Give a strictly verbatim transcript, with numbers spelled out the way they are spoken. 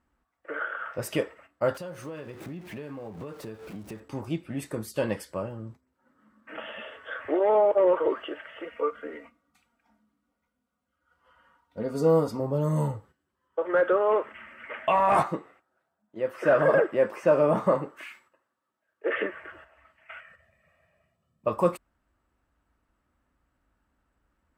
Parce que un temps, je jouais avec lui, puis là, mon bot, euh, il était pourri, puis lui, c'est comme si c'était un expert. Hein. Oh, qu'est-ce qui s'est passé? Allez, vas-y, c'est mon ballon. Tornado. Ah! Oh! Il a pris sa revanche. Il a pris sa revanche. Bah, quoi que...